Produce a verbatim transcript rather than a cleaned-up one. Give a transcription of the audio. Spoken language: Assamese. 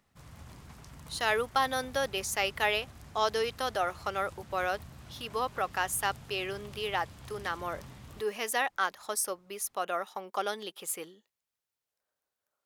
স্বৰূপানন্দ দেসাইকাৰে অদ্বৈত দৰ্শনৰ ওপৰত শিৱপ্ৰকাশা পেৰুন্দিৰাট্টু নামৰ দুহেজাৰ আঠশ চৌব্বিছ পদৰ সংকলন লিখিছিল।